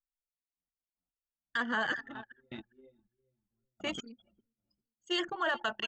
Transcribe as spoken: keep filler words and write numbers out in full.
Ajá, ajá. Sí, sí. Sí, es como la paprika.